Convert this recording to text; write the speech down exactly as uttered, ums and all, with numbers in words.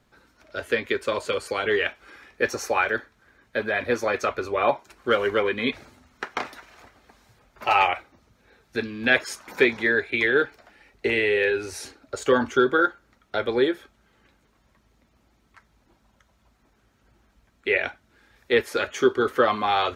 I think it's also a slider. Yeah, it's a slider. And then his lights up as well. Really, really neat. Uh, the next figure here is a Stormtrooper, I believe. Yeah, it's a trooper from uh,